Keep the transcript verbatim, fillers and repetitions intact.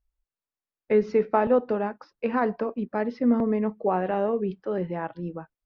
El cefalotórax es alto y parece más o menos cuadrado visto desde arriba.